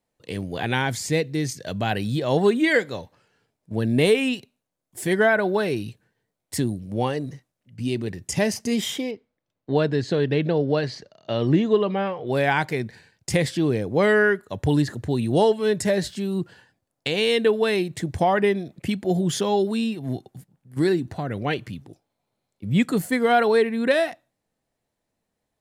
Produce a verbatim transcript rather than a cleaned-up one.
and, and I've said this about a year, over a year ago, when they figure out a way to, one, be able to test this shit, whether so they know what's a legal amount where I could test you at work, a police could pull you over and test you, and a way to pardon people who sold weed, really pardon white people. If you could figure out a way to do that,